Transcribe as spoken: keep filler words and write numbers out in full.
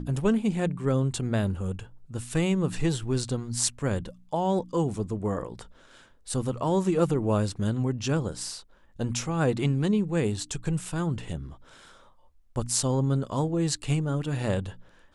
And when he had grown to manhood, the fame of his wisdom spread all over the world, so that all the other wise men were jealous, and tried in many ways to confound him. But Solomon always came out ahead,